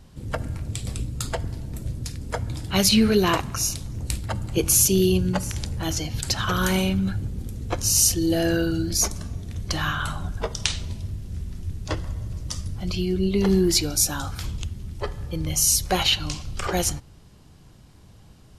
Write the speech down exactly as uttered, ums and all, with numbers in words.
As you relax, it seems as if time slows down, and you lose yourself in this special present.